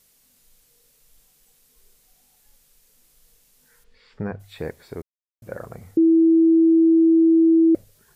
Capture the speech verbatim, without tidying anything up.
Snap check, so darling.